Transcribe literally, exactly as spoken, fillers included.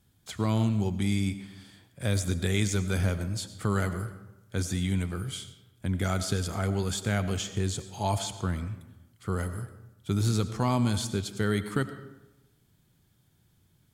Throne will be as the days of the heavens, forever, as the universe. And God says, I will establish his offspring forever. So this is a promise that's very cryptic.